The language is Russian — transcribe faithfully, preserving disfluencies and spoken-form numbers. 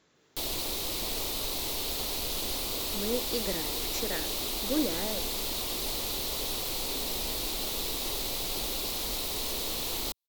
Мы играли вчера, гуляем.